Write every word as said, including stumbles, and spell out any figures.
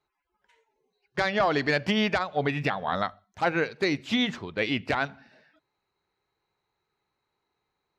纲要里边的第一章我们已经讲完了，它是最基础的一章。